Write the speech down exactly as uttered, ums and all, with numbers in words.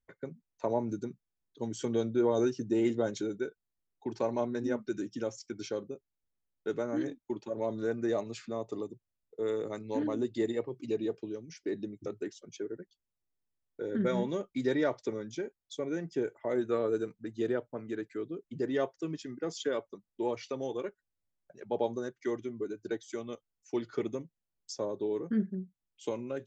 yakın. Tamam dedim. Komisyon döndü bana dedi ki değil bence dedi. Kurtarma hamleni yap dedi. İki lastik de dışarıda. Ve ben hani kurtarma hamlelerini de yanlış falan hatırladım. Ee, hani normalde geri yapıp ileri yapılıyormuş. Belli miktar direksiyon çevirerek. Ee, ben onu ileri yaptım önce. Sonra dedim ki hayda dedim geri yapmam gerekiyordu. İleri yaptığım için biraz şey yaptım. Doğaçlama olarak. Hani babamdan hep gördüğüm böyle direksiyonu full kırdım sağa doğru. Hı hı. Sonra